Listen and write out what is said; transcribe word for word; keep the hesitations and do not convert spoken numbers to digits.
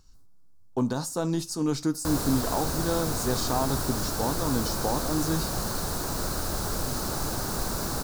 Und das dann nicht zu unterstützen, finde ich auch wieder sehr schade für die Sportler und den Sport an sich.